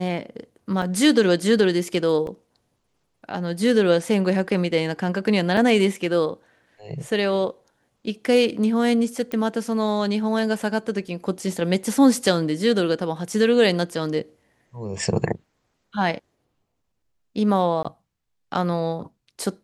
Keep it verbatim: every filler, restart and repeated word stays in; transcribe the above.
ね、まあじゅうドルはじゅうドルですけど、あのじゅうドルはせんごひゃくえんみたいな感覚にはならないですけど、はい。それを一回日本円にしちゃって、またその日本円が下がった時にこっちにしたらめっちゃ損しちゃうんで、じゅうドルが多分はちドルぐらいになっちゃうんで、そうですよね。はい。今は、あの、ちょっ